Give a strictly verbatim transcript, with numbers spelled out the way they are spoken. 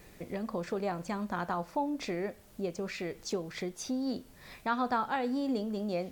人口数量将达到峰值，也就是九十七亿。然后到二一零零年，